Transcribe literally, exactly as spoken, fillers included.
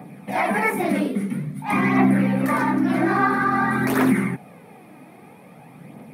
Diversity. Everyone belongs.